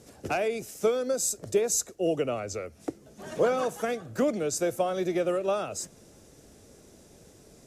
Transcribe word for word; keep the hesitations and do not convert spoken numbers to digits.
A thermos desk organiser. Well, thank goodness they're finally together at last.